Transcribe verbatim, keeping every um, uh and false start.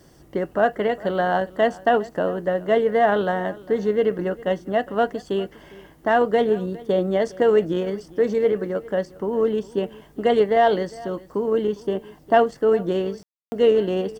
Ты покрекла, кастау скауда, гальвеала, тоже верблю, косняк вакси, тау гальвите, нескаудес, тоже верблю, каспулиси, гальвеалы сукулиси, тау скаудес, гайлес,